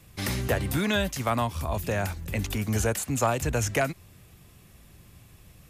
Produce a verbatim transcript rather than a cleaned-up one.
Ja, die Bühne, die war noch auf der entgegengesetzten Seite. Das Ganze